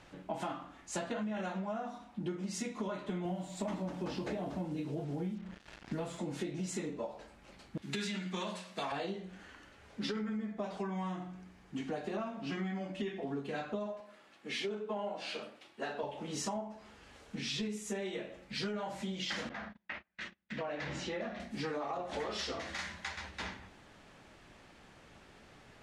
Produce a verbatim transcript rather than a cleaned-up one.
Enfin, ça permet à l'armoire de glisser correctement sans entrechoquer, entendre des gros bruits lorsqu'on fait glisser les portes. Deuxième porte, pareil, je ne me mets pas trop loin du placard, je mets mon pied pour bloquer la porte, je penche la porte coulissante, j'essaye, je l'enfiche dans la glissière, je la rapproche.